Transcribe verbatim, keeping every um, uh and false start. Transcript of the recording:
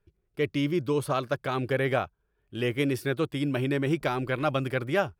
کہ T V دو سال تک کام کرے گا لیکن اس نے تو تین مہینے میں ہی کام کرنا بند کر دیا!